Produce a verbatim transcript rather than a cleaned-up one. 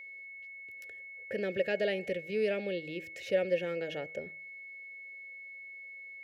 Când am plecat de la interviu, eram în lift și eram deja angajată.